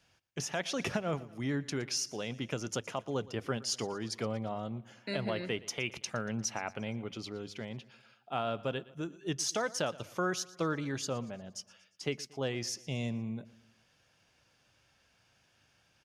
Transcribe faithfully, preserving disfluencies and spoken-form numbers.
It's actually kind of weird to explain because it's a couple of different stories going on, mm-hmm. and like they take turns happening, which is really strange. Uh, but it the, it starts out, the first thirty or so minutes takes place in